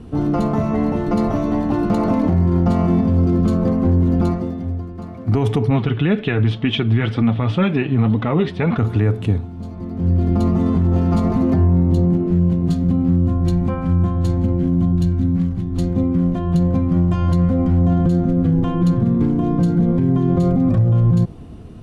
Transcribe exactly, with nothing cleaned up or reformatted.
Доступ внутрь клетки обеспечит дверцы на фасаде и на боковых стенках клетки.